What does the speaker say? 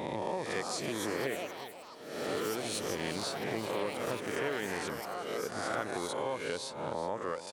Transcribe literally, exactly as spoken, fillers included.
Presbyterianism. At this time he was cautious, moderate.